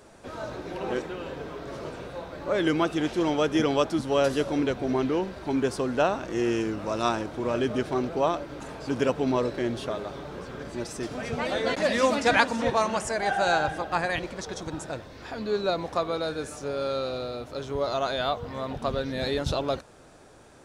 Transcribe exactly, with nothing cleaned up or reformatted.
Oui, le match retour, on va dire, on va tous voyager comme des commandos, comme des soldats, et voilà, pour aller défendre quoi, le drapeau marocain, Inch'Allah. Merci. اليوم تابعكم مباراة مصيرية في القاهرة، يعني كيفاش كنتوا كتسألوا؟ الحمد لله مقابلة دازت في أجواء رائعة، مقابلة نهائية إن شاء الله.